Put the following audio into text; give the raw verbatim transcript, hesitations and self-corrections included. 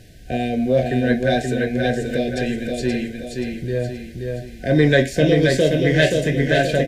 Um, walking right past it, I never thought to even see. Yeah, yeah. I mean, like some of the stuff we had to take a dash